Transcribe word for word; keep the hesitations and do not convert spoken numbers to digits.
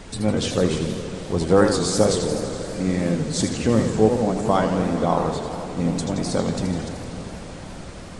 His administration was very successful in securing four point five million dollars in twenty seventeen.